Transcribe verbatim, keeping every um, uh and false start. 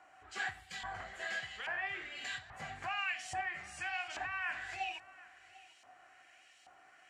Ready? Five, six, seven, nine, four.